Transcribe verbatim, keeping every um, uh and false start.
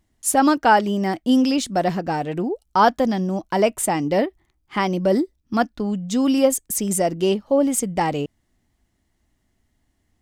ಸಮಕಾಲೀನ ಇಂಗ್ಲಿಷ್ ಬರಹಗಾರರು ಆತನನ್ನು ಅಲೆಕ್ಸಾಂಡರ್, ಹ್ಯಾನಿಬಲ್ ಮತ್ತು ಜೂಲಿಯಸ್ ಸೀಸರ್‌ಗೆ ಹೋಲಿಸಿದ್ದಾರೆ.